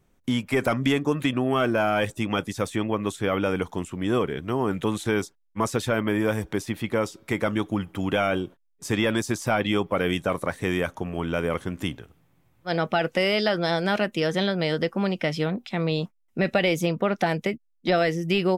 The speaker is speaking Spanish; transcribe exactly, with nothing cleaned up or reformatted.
y que también continúa la estigmatización cuando se habla de los consumidores, ¿no? Entonces, más allá de medidas específicas, ¿qué cambio cultural sería necesario para evitar tragedias como la de Argentina? Bueno, aparte de las nuevas narrativas en los medios de comunicación, que a mí me parece importante, yo a veces digo